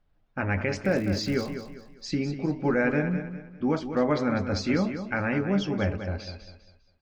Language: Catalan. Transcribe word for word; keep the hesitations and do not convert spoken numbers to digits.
En aquesta edició s'hi incorporaren dues proves de natació en aigües obertes.